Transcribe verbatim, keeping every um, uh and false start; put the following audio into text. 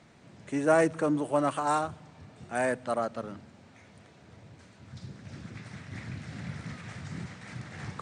كيزايد كم زخونا خاء آية تراترن